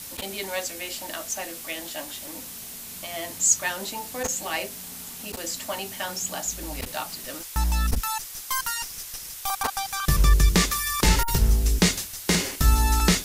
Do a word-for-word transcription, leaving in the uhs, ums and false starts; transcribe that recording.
Indian reservation outside of Grand Junction, and scrounging for his life. He was twenty pounds less when we adopted him.